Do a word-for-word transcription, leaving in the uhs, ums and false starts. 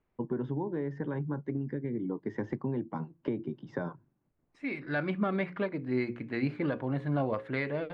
O- Pero supongo que debe ser la misma técnica que lo que se hace con el panqueque, quizá. Sí, la misma mezcla que te, que te dije la pones en la waflera